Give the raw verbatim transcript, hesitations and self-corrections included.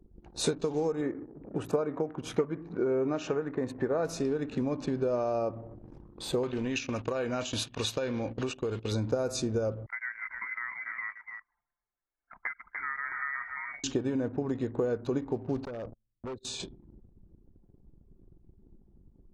Sve to govori u stvari koliko će to biti naša velika inspiracija i veliki motiv da se ovdje u Nišu na pravi način suprotstavimo ruskoj reprezentaciji, da divne publike koja je toliko puta već